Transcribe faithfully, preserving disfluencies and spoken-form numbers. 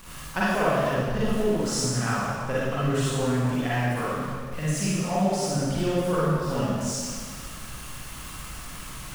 I thought it had a pitiful look somehow, that underscoring the adverb, and seemed almost an appeal for employment.